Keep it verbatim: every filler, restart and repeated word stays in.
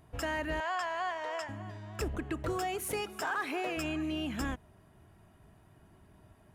टुक टुक ऐसे काहे निहा